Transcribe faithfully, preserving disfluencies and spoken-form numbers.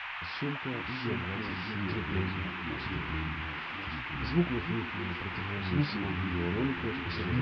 Съемка изъявляется звуковых эффектов на протяжении всего видеоролика.